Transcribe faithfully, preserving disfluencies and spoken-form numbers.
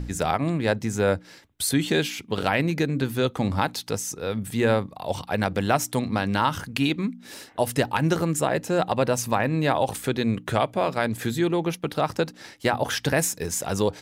Die sagen, ja, diese psychisch reinigende Wirkung hat, dass äh, wir auch einer Belastung mal nachgeben. Auf der anderen Seite aber das Weinen ja auch für den Körper, rein physiologisch betrachtet, ja auch Stress ist. Also